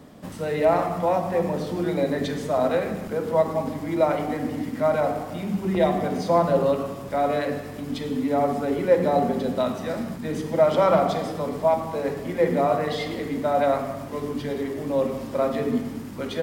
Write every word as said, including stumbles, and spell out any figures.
să ia toate măsurile necesare pentru a contribui la identificarea timpurie a persoanelor care incendiază ilegal vegetația, descurajarea acestor fapte ilegale și evitarea producerii unor tragedii.